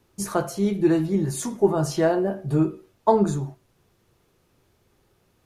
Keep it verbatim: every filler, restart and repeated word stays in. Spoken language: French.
administrative de la ville sous-provinciale de Hangzhou.